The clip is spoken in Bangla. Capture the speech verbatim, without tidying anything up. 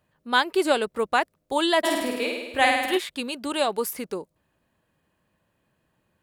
মাঙ্কি জলপ্রপাত পোল্লাচি থেকে প্রায় ত্রিশ কিমি দূরে অবস্থিত।